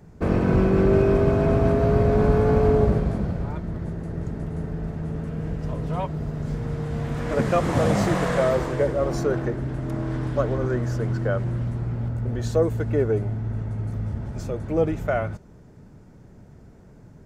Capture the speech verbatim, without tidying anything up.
And a couple of other supercars will get down a circuit like one of these things can, and be so forgiving and so bloody fast.